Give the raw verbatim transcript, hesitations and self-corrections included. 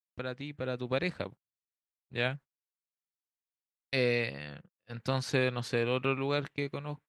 para ti y para tu pareja, ¿ya? Eh, entonces, no sé, el otro lugar que conozco